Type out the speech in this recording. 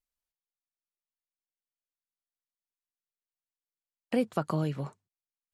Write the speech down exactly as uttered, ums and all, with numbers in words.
Ritvakoivu.